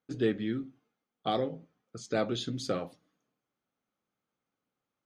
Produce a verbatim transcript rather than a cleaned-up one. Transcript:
After his debut, Otto established himself.